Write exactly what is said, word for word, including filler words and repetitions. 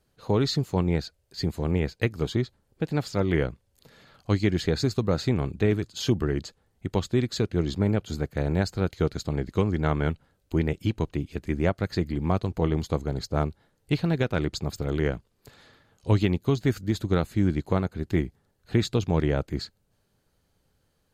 χωρίς συμφωνίες, συμφωνίες έκδοσης με την Αυστραλία. Ο γερουσιαστής των Πρασίνων, David Subridge, υποστήριξε ότι ορισμένοι από τους δεκαεννέα στρατιώτες των ειδικών δυνάμεων, που είναι ύποπτοι για τη διάπραξη εγκλημάτων πολέμου στο Αφγανιστάν, είχαν εγκαταλείψει την Αυστραλία. Ο Γενικός Διευθυντής του Γραφείου Ειδικού Ανακριτή, Χρήστος Μοριάτης,